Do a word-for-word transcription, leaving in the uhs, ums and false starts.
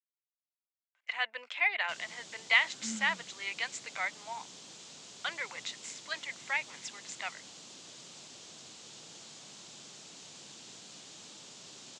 It had been carried out and had been dashed savagely against the garden wall, under which its splintered fragments were discovered.